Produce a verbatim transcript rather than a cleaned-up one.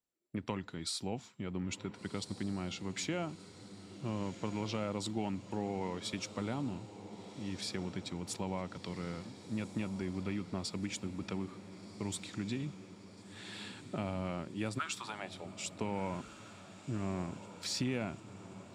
не только из слов. Я думаю, что ты это прекрасно понимаешь. И вообще, продолжая разгон про сечь поляну и все вот эти вот слова, которые нет-нет, да и выдают нас, обычных бытовых русских людей, я знаю, что заметил, что все